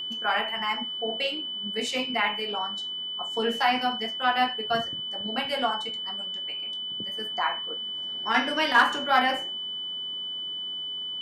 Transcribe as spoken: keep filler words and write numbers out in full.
product, and I'm hoping, wishing that they launch a full size of this product, because the moment they launch it, I'm going to pick it. This is that good. On to my last two products.